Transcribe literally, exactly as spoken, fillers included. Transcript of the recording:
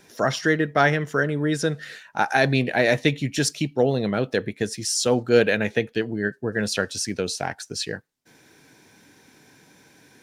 frustrated by him for any reason. I, I mean, I, I think you just keep rolling him out there because he's so good. And I think that we're, we're going to start to see those sacks this year.